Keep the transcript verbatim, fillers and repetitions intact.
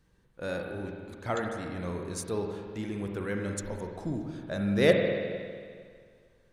uh, who currently, you know, is still dealing with the remnants of a coup. And then